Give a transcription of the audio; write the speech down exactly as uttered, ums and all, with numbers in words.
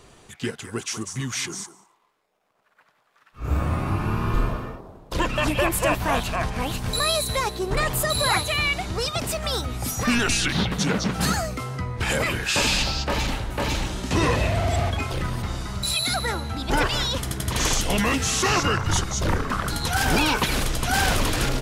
Get retribution. You can still fight, right? Maya's back and not so bad. Leave it to me. Piercing death. Perish. Shinobu, leave it to me. Summon servant.